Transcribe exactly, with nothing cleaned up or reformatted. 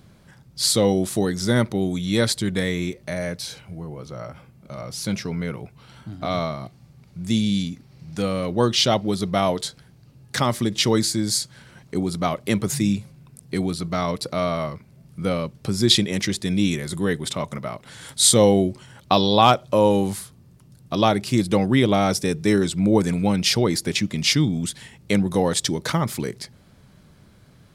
So, for example, yesterday at, where was I? Uh, Central Middle. Mm-hmm. Uh, the the workshop was about conflict choices. It was about empathy. It was about uh, the position, interest, and need, as Greg was talking about. So a lot of a lot of kids don't realize that there is more than one choice that you can choose in regards to a conflict.